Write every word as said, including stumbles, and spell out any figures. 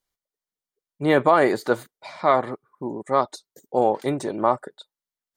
Nearby is the Bharurat or Indian market.